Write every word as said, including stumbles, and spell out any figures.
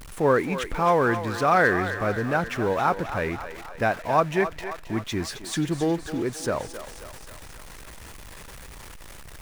For each power desires by the natural appetite that object which is suitable to itself.